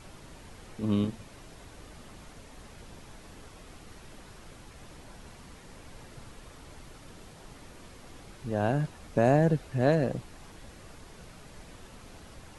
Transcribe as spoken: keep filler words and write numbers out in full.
Hmm. यार पैर है।